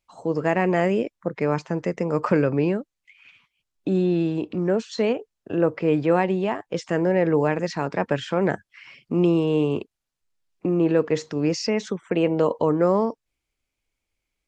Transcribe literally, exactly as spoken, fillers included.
juzgar a nadie, porque bastante tengo con lo mío, y no sé lo que yo haría estando en el lugar de esa otra persona, ni, ni lo que estuviese sufriendo o no,